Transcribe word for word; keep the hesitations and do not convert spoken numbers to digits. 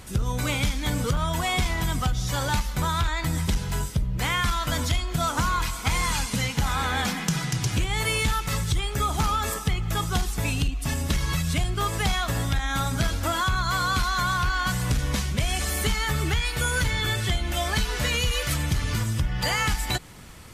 Glowing and glowing, a bushel of fun. Now the jingle hop has begun. Giddy up, jingle horse, pick up those feet. Jingle bell around the clock. Mix and mingle in a jingling beat. That's the